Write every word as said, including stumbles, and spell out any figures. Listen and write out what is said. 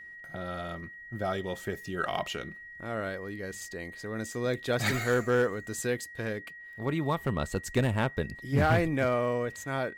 um, valuable fifth year option. All right, well, you guys stink. So we're going to select Justin Herbert with the sixth pick. What do you want from us? That's going to happen. Yeah, I know. It's not